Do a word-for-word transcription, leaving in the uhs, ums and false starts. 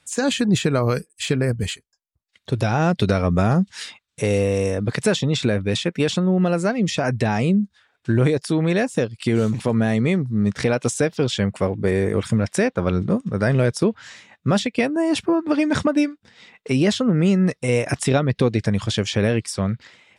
בקצה השני של, ה... של היבשת. תודה, תודה רבה. Uh, בקצה השני של היבשת יש לנו מלזנים שעדיין לא יצאו מלת'ר, כאילו הם כבר מאיימים מתחילת הספר שהם כבר ב... הולכים לצאת, אבל לא, עדיין לא יצאו. מה שכן, יש פה דברים נחמדים. יש לנו מין uh, עצירה מתודית, אני חושב, של אריקסון,